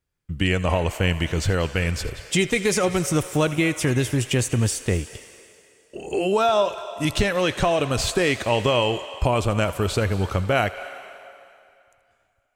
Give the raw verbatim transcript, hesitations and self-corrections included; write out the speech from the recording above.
be in the Hall of Fame because Harold Baines is. Do you think this opens the floodgates, or this was just a mistake? Well, you can't really call it a mistake, although, pause on that for a second, we'll come back.